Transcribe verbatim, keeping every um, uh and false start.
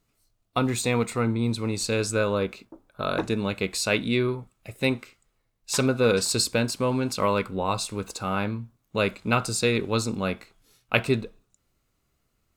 understand what Troy means when he says that like uh, it didn't like excite you. I think some of the suspense moments are like lost with time. Like, not to say it wasn't like I could